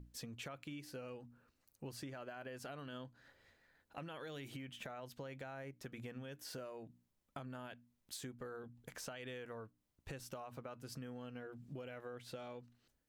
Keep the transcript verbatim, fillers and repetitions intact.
sing Chucky, so we'll see how that is. I don't know. I'm not really a huge Child's Play guy to begin with, so I'm not super excited or pissed off about this new one or whatever. So